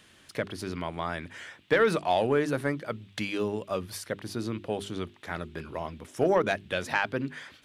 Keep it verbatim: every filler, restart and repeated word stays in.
skepticism online. There is always, I think, a deal of skepticism. Pollsters have kind of been wrong before. That does happen.